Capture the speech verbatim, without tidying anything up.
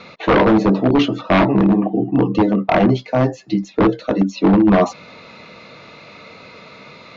Für organisatorische Fragen in den Gruppen und deren Einigkeit sind die zwölf Traditionen maßgeblich.